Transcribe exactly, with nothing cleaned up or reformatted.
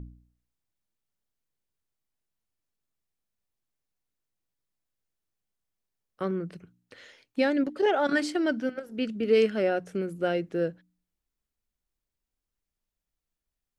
Anladım. Yani bu kadar anlaşamadığınız bir birey hayatınızdaydı.